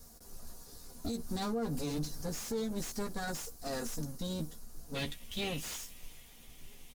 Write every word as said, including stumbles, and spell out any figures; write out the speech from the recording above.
It never gained the same status as did Watkins.